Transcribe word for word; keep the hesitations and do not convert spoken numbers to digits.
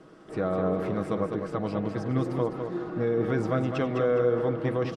Finansowa tych samorządów jest mnóstwo wyzwań i ciągle wątpliwości.